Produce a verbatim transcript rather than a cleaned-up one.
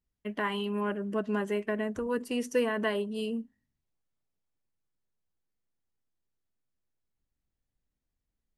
Time और बहुत मजे करें, तो वो चीज तो याद आएगी।